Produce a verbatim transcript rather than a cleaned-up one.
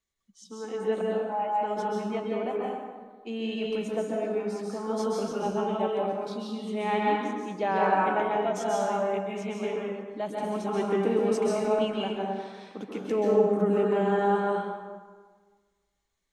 Es, una, es de raza, es una miniatura. Y pues la tuvimos con nosotros en la familia por quince años. Y ya el año pasado, en diciembre, lastimosamente tuvimos que dormirla porque tuvo un problema